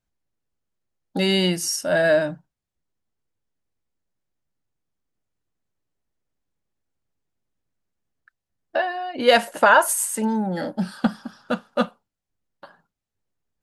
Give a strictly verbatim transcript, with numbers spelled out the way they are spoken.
Isso, é. É, e é facinho.